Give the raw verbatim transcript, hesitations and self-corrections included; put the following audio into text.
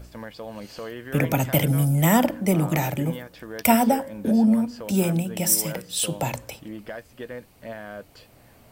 Pero para terminar de lograrlo, cada uno tiene que hacer su parte.